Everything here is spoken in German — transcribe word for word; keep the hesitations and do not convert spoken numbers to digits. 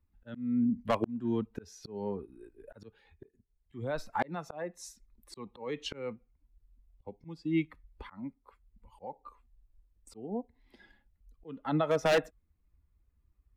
ähm, warum du das so, also du hörst einerseits so deutsche Popmusik, Punk, Rock, so, und andererseits